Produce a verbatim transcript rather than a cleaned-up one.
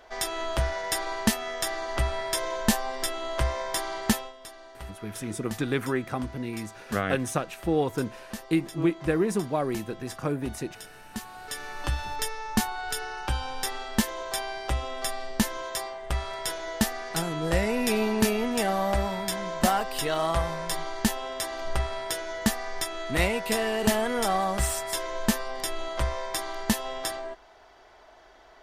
We've seen sort of delivery companies right. and such forth, and it, we, there is a worry that this COVID situation... I'm laying in your backyard, naked and lost.